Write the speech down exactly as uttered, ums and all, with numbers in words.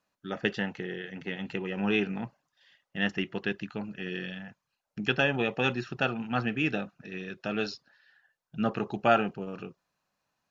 la fecha en que, en que, en que voy a morir, ¿no? En este hipotético, eh, yo también voy a poder disfrutar más mi vida, eh, tal vez no preocuparme por,